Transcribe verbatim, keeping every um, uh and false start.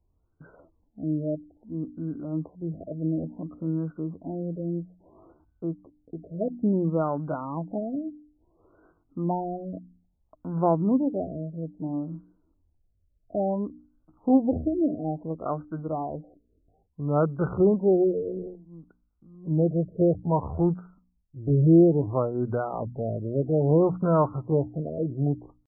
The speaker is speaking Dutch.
En je hebt mensen die hebben nu op entrepreneurs en je denkt, ik, ik heb nu wel data, maar wat moet ik er eigenlijk mee? En hoe begin je eigenlijk als bedrijf? Nou, het begint met het zeg maar goed beheren van je data. Er wordt al heel snel gezegd van ik moet